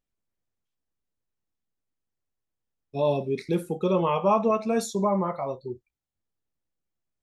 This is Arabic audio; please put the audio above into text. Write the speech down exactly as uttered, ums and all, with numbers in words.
اه، بيتلفوا كده مع بعض وهتلاقي الصباع معاك على طول.